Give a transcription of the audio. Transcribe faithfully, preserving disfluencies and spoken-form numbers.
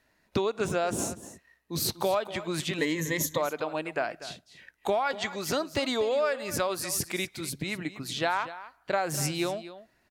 todas as os códigos de leis na história da humanidade. Códigos anteriores aos escritos bíblicos já traziam